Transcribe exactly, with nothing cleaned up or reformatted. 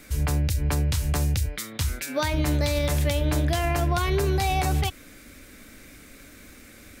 One little finger, one little finger.